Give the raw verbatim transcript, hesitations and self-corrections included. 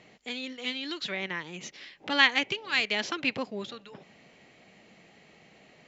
and it and it looks very nice but like I think right there are some people who also do